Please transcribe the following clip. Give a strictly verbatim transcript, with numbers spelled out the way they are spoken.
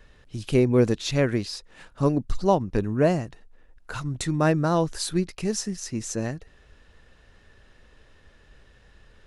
He came where the cherries hung plump and red. "Come to my mouth, sweet kisses," he said.